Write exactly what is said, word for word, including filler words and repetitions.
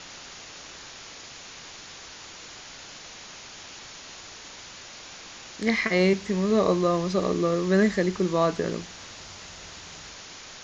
يا حياتي، ما شاء الله ما شاء الله، ربنا يخليكم لبعض يا رب.